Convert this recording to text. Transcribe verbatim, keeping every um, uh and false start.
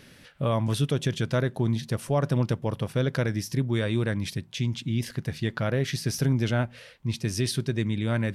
Am văzut o cercetare cu niște foarte multe portofele care distribuie aiurea niște cinci E T H câte fiecare și se strâng deja niște zeci sute de milioane